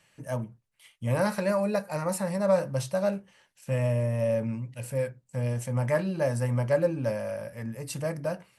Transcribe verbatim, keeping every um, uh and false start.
قوي. يعني انا خليني اقول لك، انا مثلا هنا ب- بشتغل في في في في مجال زي مجال الاتش باك ده.